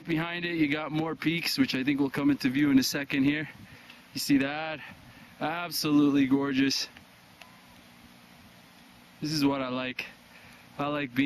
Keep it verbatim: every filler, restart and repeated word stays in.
Behind it, you got more peaks, which I think will come into view in a second here. You see that? Absolutely gorgeous. This is what I like. I like being